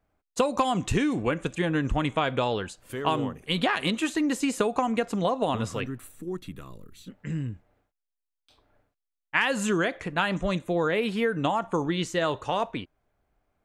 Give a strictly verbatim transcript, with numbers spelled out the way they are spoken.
SOCOM two went for three hundred twenty-five dollars. Fair um, warning. Yeah, interesting to see SOCOM get some love, honestly. one hundred forty dollars. Azuric nine point four A here, not for resale copy.